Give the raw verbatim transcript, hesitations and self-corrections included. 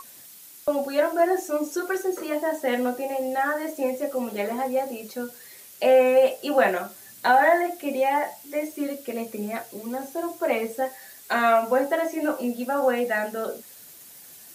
Como pudieron ver, son súper sencillas de hacer, no tienen nada de ciencia como ya les había dicho. Eh, y bueno, ahora les quería decir que les tenía una sorpresa. Um, voy a estar haciendo un giveaway dando